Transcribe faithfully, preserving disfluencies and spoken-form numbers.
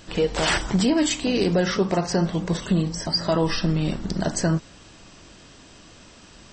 Это девочки и большой процент выпускниц с хорошими оценками.